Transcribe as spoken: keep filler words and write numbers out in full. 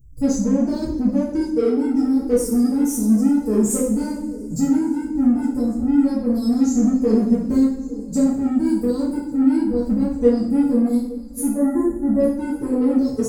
खुशबूदार कुदरती तेलों दी तस्वीरां साझी कर सकदा, जिन्हें भी पिंडी कंपनी ने बनाना शुरू कर दिता जां पिंडी गांव पुणे वख-वख तरीके कन्नै सुगंधित कुदरती तेलों का